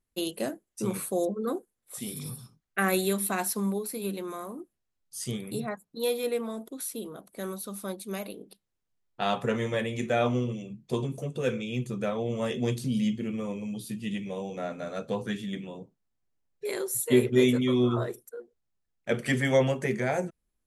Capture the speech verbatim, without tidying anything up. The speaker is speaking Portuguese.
manteiga no Sim, forno. sim, Aí eu faço um mousse de limão e sim. raspinha de limão por cima, porque eu não sou fã de merengue. Ah, para mim o merengue dá um todo um complemento, dá um, um equilíbrio no, no mousse de limão, na, na, na torta de limão. Eu Porque sei, mas eu vem não o, gosto. é porque vem o amanteigado.